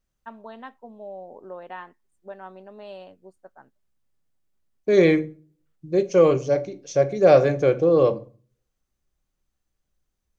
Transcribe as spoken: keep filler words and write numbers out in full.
tan buena como lo era antes. Bueno, a mí no me gusta tanto. Sí, de hecho, Shaki- Shakira, dentro de todo,